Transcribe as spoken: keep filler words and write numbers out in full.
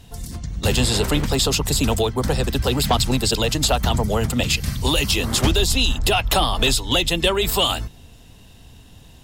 Legends is a free-to-play social casino. Void where prohibited. Play responsibly. Visit legends dot com for more information. Legends with a Z dot com is legendary fun.